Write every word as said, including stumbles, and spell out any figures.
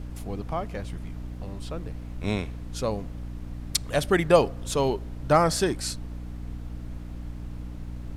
for the podcast review on Sunday. Mm. So that's pretty dope. So Don Six,